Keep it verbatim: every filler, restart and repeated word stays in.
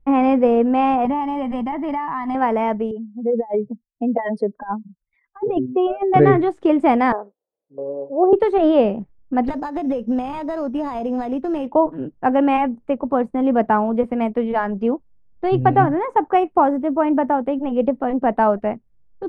रहने दे, मैं रहने दे बेटा, तेरा आने वाला है अभी रिजल्ट इंटर्नशिप का। और देखते ही अंदर ना अरे जो स्किल्स है ना वो ही तो चाहिए। मतलब अगर देख, मैं अगर होती हायरिंग वाली तो मेरे को, अगर मैं तेरे को पर्सनली बताऊं, जैसे मैं तुझे जानती हूँ, तो एक पता हम्म होता है ना, सबका एक पॉजिटिव पॉइंट पता होता है, एक नेगेटिव पॉइंट पता होता है। तो